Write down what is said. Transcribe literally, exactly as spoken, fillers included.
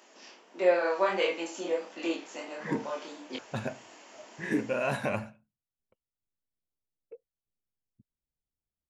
The one that you can see the legs and the whole body.